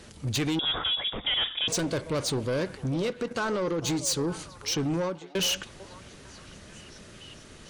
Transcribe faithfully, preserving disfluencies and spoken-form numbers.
W dziewięćdziesięciu procentach placówek nie pytano rodziców, czy młodzież